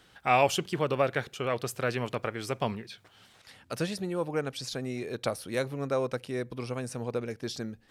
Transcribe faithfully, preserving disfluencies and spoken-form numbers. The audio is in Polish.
A o szybkich ładowarkach przy autostradzie można prawie już zapomnieć. A co się zmieniło w ogóle na przestrzeni czasu? Jak wyglądało takie podróżowanie samochodem elektrycznym